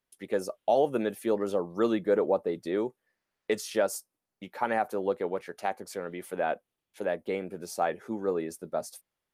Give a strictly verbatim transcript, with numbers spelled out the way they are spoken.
because all of the midfielders are really good at what they do. It's just you kind of have to look at what your tactics are going to be for that for that game to decide who really is the best